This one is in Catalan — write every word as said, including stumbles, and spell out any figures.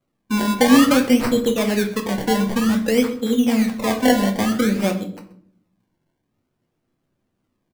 Mantenir el principi de verificació en si mateix és indemostrable en el càlcul rèdit.